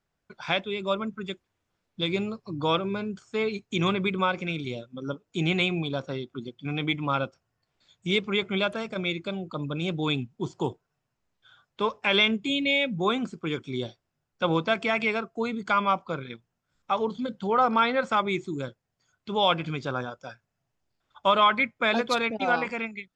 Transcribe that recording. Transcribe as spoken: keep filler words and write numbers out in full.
है तो ये गवर्नमेंट प्रोजेक्ट, लेकिन गवर्नमेंट से इन्होंने बिड मार के नहीं लिया, मतलब इन्हें नहीं मिला था ये प्रोजेक्ट, इन्होंने बिड मारा था। ये प्रोजेक्ट मिला था एक अमेरिकन कंपनी है बोइंग, उसको। तो एल एंड टी ने बोइंग से प्रोजेक्ट लिया है। तब होता क्या कि अगर कोई भी काम आप कर रहे हो, अब उसमें थोड़ा माइनर सा भी इशू है, तो वो ऑडिट में चला जाता है। और ऑडिट पहले तो एल एंड टी वाले करेंगे,